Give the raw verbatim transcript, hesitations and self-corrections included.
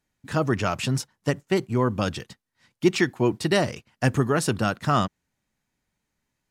Coverage options that fit your budget. Get your quote today at Progressive dot com.